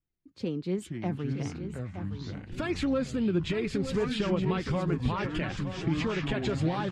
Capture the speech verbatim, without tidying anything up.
changes, changes everything. everything. Thanks for listening to the Jason Smith Show with Mike Harmon podcast. Be sure to catch us live